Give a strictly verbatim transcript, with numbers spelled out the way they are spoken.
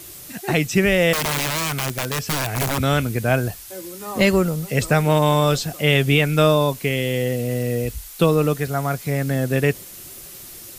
Aichibe, alcaldesa, Egunon, ¿qué tal? Egunon. Estamos eh, viendo que todo lo que es la margen eh, derecha